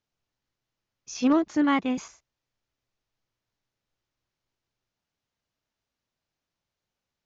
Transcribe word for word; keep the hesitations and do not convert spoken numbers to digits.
下妻です。